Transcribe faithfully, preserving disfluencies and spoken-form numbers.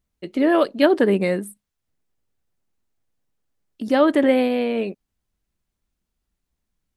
Do you know what yodeling is? Yodeling.